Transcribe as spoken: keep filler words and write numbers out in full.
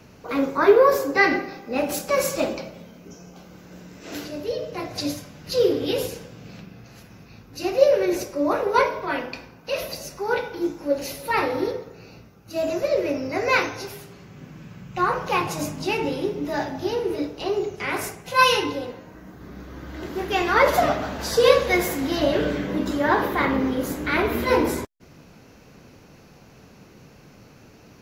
I'm almost done. Let's test it. Jaideep touches cheese. Jaideep will score one point. If score equals five, Jaideep will win the match. If Tom catches Jaideep, the game will end as try again. You can also share this game with your families and friends.